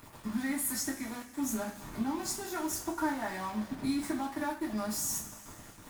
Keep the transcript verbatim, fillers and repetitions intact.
Może jest coś takiego jak puzzle. No myślę, że uspokajają i chyba kreatywność